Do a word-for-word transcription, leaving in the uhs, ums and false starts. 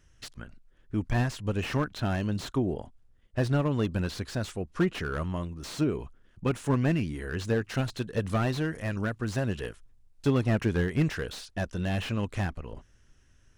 who passed but a short time in school, has not only been a successful preacher among the Sioux, but for many years their trusted advisor and representative to look after their interests at the national capital.